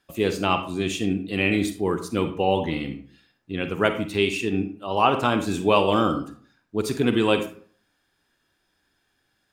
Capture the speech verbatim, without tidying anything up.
if he has an opposition in any sport, it's no ball game. You know, the reputation a lot of times is well earned. What's it going to be like